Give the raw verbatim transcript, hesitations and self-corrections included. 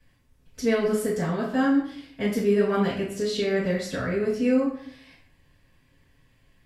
to be able to sit down with them and to be the one that gets to share their story with you.